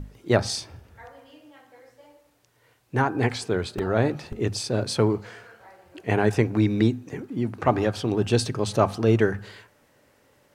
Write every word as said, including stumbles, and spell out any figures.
Yes. Are we meeting on Thursday? Not next Thursday, right? It's uh, so, and I think we meet, you probably have some logistical stuff later.